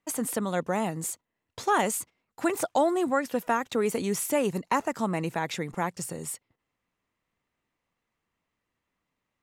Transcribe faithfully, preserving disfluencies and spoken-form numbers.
and similar brands. Plus, Quince only works with factories that use safe and ethical manufacturing practices.